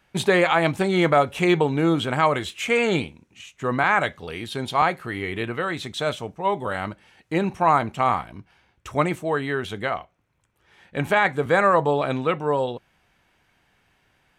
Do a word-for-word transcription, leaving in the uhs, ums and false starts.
Wednesday, I am thinking about cable news and how it has changed dramatically since I created a very successful program in prime time twenty-four years ago. In fact, the venerable and liberal